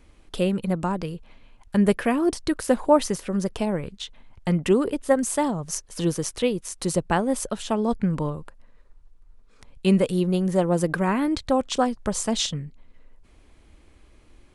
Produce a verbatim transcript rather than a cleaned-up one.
came in a body, and the crowd took the horses from the carriage and drew it themselves through the streets to the palace of Charlottenburg. In the evening there was a grand torchlight procession,